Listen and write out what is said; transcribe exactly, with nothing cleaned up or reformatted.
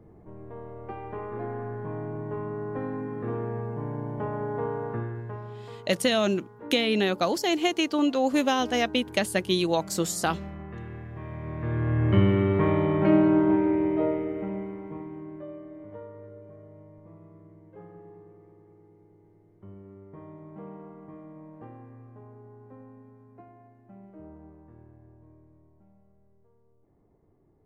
Et se on keino, joka usein heti tuntuu hyvältä ja pitkässäkin juoksussa.